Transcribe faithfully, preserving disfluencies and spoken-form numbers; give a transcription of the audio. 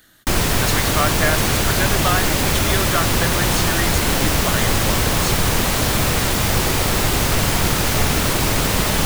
This week's podcast is presented by the H B O documentary series Defiant Ones.